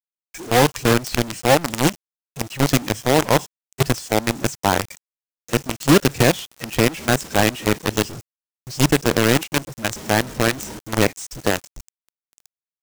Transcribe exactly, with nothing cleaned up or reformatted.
All clothes uniformly and using a fall-off, it is forming a spike. Let me clear the cache and change my spline shape a little. You see that the arrangement of my spline points reacts to that.